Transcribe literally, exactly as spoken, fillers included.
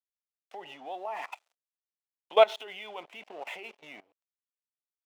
for you will laugh. Blessed are you when people hate you